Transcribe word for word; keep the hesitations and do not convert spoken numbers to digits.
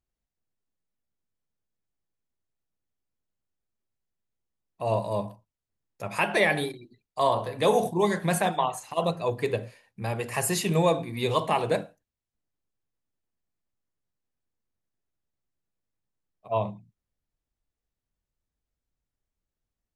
اه اه. طب حتى يعني اه جو خروجك مثلا مع اصحابك او كده، ما بتحسش ان هو بي- بيغطي على ده؟ اه